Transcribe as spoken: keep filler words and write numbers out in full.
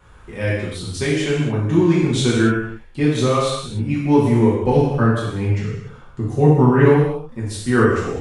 The adjective sensation, when duly considered, gives us an equal view of both parts of nature, the corporeal and spiritual.